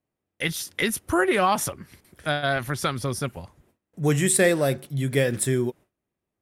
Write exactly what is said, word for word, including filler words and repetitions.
it's it's pretty awesome uh, for something so simple. Would you say like you get into